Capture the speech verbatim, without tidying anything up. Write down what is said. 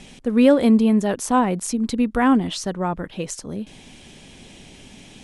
"The real Indians outside seem to be brownish," said Robert hastily.